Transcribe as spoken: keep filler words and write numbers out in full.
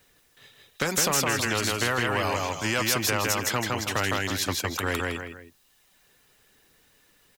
Ben Saunders knows very well the ups and downs that come with trying to do something great.